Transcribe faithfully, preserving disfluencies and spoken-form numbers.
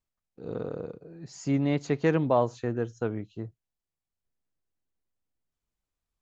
Ee, sineye çekerim bazı şeyleri tabii ki.